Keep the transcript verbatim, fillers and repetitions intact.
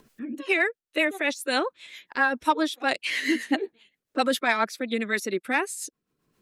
Here, they're fresh still. Uh, published by published by Oxford University Press.